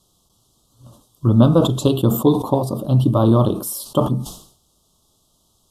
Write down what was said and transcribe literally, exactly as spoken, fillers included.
Remember to take your full course of antibiotics. Stopping